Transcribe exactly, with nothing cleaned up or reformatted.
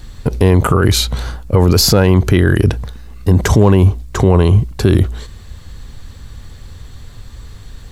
increase over the same period in twenty twenty-two.